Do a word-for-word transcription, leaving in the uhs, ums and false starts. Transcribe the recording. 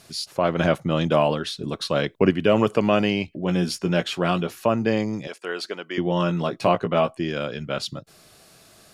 It's five and a half million dollars. It looks like. What have you done with the money? When is the next round of funding? If there is going to be one, like talk about the uh, investment.